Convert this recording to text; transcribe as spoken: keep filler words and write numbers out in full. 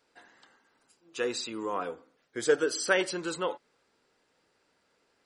J C Ryle, who said that Satan does not